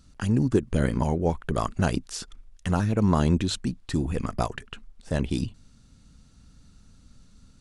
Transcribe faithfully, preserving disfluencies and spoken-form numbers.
I knew that Barrymore walked about nights, and I had a mind to speak to him about it, said he.